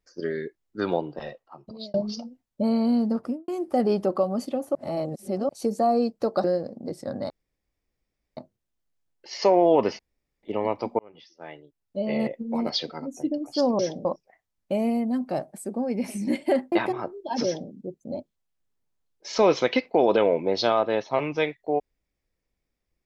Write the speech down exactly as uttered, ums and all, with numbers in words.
する部門で担当してました。えー、ドキュメンタリーとか面白そう。えー、セド取材とかするんですよね。そうです。いろんなところに取材に行っえておー、話を伺面ったりと白かしてそう。ますね。えー、なんかすごいですね。いや、他にまあ、もあそうるんですね。そうですね。結構でもメジャーでさんぜんこ